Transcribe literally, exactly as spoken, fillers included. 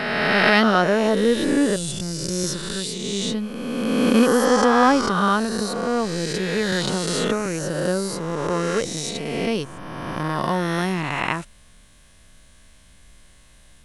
Stories of those who were witness to faith.